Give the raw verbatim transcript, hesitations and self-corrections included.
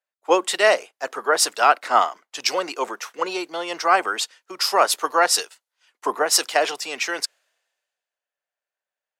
Quote today at Progressive dot com to join the over twenty-eight million drivers who trust Progressive. Progressive Casualty Insurance